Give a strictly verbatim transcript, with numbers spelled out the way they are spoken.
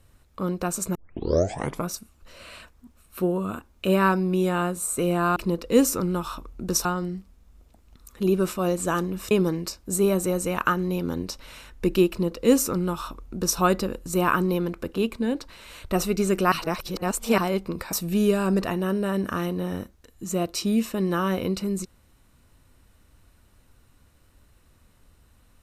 Und das ist natürlich etwas, wo er mir sehr begegnet ist und noch bis ähm, liebevoll, sanft, sehr, sehr, sehr annehmend begegnet ist und noch bis heute sehr annehmend begegnet, dass wir diese Gleichheit erst hier halten können, dass wir miteinander in eine sehr tiefe, nahe, intensive